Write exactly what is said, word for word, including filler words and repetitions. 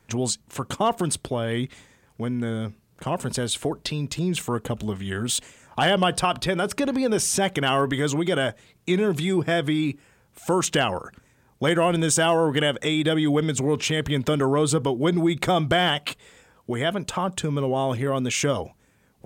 For conference play, when the conference has fourteen teams for a couple of years, I have my top ten. That's going to be in the second hour because we got a interview-heavy first hour. Later on in this hour, we're going to have A E W Women's World Champion Thunder Rosa, but when we come back, we haven't talked to him in a while here on the show.